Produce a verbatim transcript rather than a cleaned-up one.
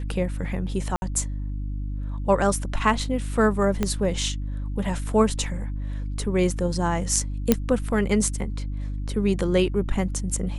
care for him, he thought, or else the passionate fervor of his wish would have forced her to raise those eyes, if but for an instant, to read the late repentance in